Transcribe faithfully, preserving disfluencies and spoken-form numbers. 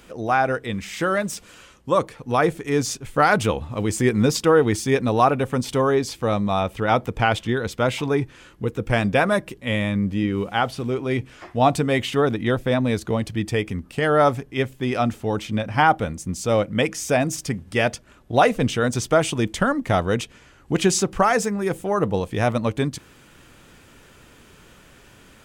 Ladder Insurance. Look, life is fragile. We see it in this story. We see it in a lot of different stories from uh, throughout the past year, especially with the pandemic. And you absolutely want to make sure that your family is going to be taken care of if the unfortunate happens. And so it makes sense to get life insurance, especially term coverage, which is surprisingly affordable if you haven't looked into it.